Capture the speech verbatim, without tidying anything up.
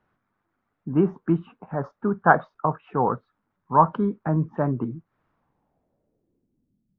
This beach has two types of shores: rocky and sandy.